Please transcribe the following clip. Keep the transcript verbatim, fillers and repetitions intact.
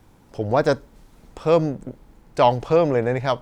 ผมว่าจะเพิ่มจองเพิ่มเลยนะครับ